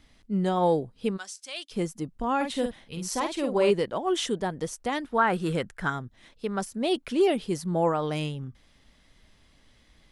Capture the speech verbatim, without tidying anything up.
No, he must take his departure in such a way that all should understand why he had come. He must make clear his moral aim.